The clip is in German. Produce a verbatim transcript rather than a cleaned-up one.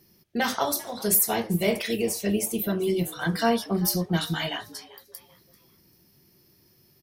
Nach Ausbruch des Zweiten Weltkrieges verließ die Familie Frankreich und zog nach Mailand.